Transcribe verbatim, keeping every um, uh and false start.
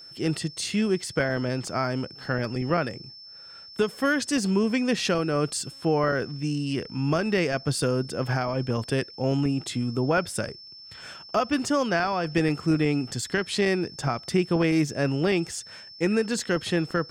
into two experiments I'm currently running. The first is moving the show notes for the Monday episodes of How I Built It only to the website. Up until now, I've been including description, top takeaways, and links in the description for